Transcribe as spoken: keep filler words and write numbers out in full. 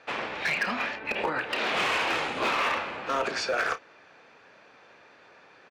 Michael, it worked. Not exactly.